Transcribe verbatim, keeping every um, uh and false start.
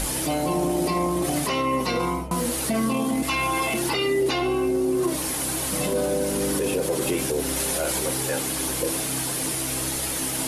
Finish up on the G chord, uh, down.